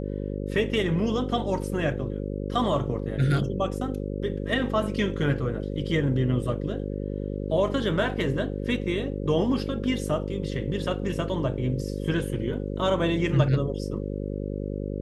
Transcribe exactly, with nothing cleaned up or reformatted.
Fethiye ile Muğla'nın tam ortasına yer kalıyor. Tam olarak ortaya. Yani baksan en fazla iki kilometre oynar. İki yerin birbirine uzaklığı. Ortaca merkezden Fethiye dolmuşla bir saat gibi bir şey. bir saat, bir saat on dakika gibi bir süre sürüyor. Arabayla yirmi dakikada varırsın.